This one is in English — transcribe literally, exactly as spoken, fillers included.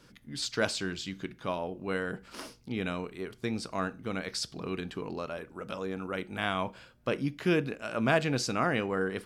stressors, you could call, where, you know, if things aren't going to explode into a Luddite rebellion right now. But you could imagine a scenario where if